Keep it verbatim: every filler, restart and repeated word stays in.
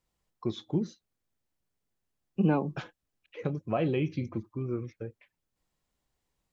Cuscuz? Não. Eu não- Vai leite em cuscuz, eu não sei.